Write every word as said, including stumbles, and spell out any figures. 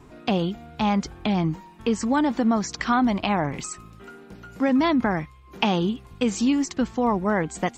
A and N is one of the most common errors. Remember, A is used before words that